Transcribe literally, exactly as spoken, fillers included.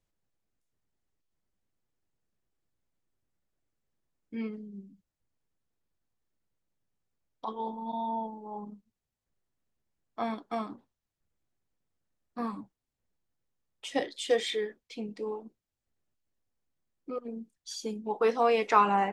嗯，哦，嗯嗯嗯，确确实挺多。嗯，行，我回头也找来